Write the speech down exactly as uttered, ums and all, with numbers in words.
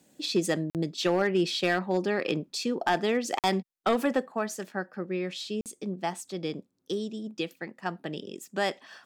She's a majority shareholder in two others, and over the course of her career, she's invested in eighty different companies. But